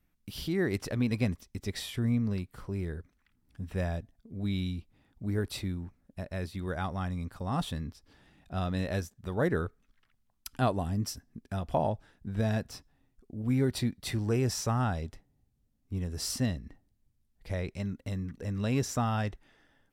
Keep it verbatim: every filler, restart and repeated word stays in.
here it's, I mean, again, it's, it's extremely clear that we we are to, as you were outlining in Colossians, um, and as the writer outlines, uh, Paul, that we are to to lay aside, you know, the sin, okay, and and and lay aside